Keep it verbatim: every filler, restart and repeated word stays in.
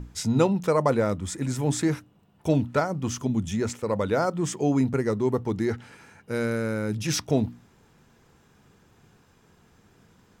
não trabalhados, eles vão ser contados como dias trabalhados ou o empregador vai poder é, descontar